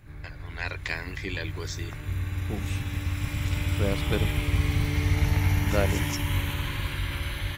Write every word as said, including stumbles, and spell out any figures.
Un arcángel, algo así. Uf, re áspero. Dale.